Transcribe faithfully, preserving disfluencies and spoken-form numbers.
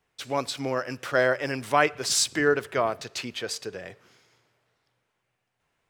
once more in prayer and invite the Spirit of God to teach us today.